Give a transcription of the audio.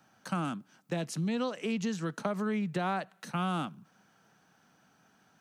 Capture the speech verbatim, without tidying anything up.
com. That's middle ages recovery dot com.